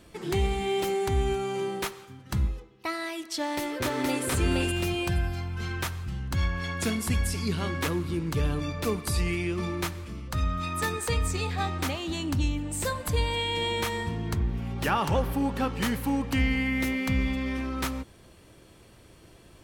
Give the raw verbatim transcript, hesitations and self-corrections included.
帶着微笑，珍惜此刻有豔陽高照，珍惜此刻你仍然心跳，也可呼吸與呼叫。